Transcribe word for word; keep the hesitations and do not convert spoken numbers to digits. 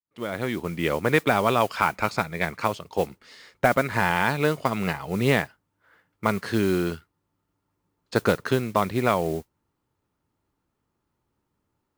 เวลาที่เราอยู่คนเดียวไม่ได้แปลว่าเราขาดทักษะในการเข้าสังคมแต่ปัญหาเรื่องความเหงาเนี่ยมันคือจะเกิดขึ้นตอนที่เรา